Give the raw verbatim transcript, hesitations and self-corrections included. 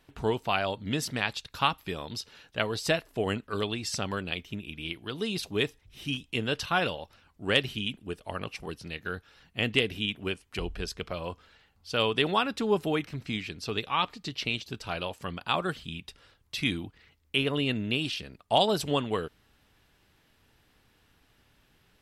profile mismatched cop films that were set for an early summer nineteen eighty-eight release with Heat in the title. Red Heat with Arnold Schwarzenegger and Dead Heat with Joe Piscopo. So they wanted to avoid confusion, so they opted to change the title from Outer Heat to Alien Nation, all as one word.